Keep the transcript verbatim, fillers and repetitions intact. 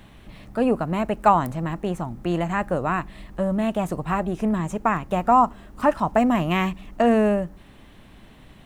ก็อยู่กับแม่ไปก่อนใช่ไหมปีสองปีแล้วถ้าเกิดว่าเออแม่แกสุขภาพดีขึ้นมาใช่ป่ะแกก็ค่อยขอไปใหม่ไงเออ